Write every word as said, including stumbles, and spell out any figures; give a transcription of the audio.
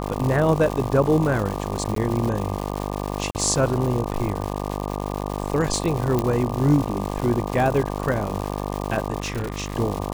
But now that the double marriage was nearly made, she suddenly appeared, thrusting her way rudely through the gathered crowd at the church door.